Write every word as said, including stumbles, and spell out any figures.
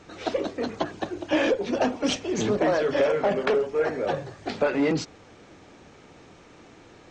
These are better than the real thing, though. But the